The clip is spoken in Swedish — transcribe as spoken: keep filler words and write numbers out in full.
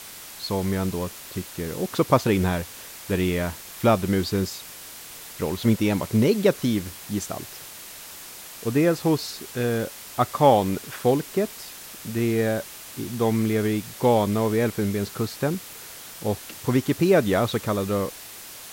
som jag ändå tycker också passar in här, där det är fladdermusens roll som inte är enbart negativ gestalt. Och dels hos eh, Akan-folket, det, de lever i Ghana och vid Elfenbenskusten, och på Wikipedia så kallar de,